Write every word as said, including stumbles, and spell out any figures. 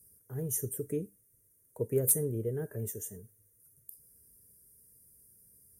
hain sutsuki kopiatzen direnak hain zuzen.